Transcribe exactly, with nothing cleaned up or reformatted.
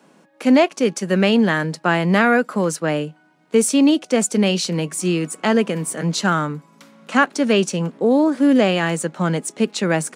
Connected to the mainland by a narrow causeway, this unique destination exudes elegance and charm, captivating all who lay eyes upon its picturesque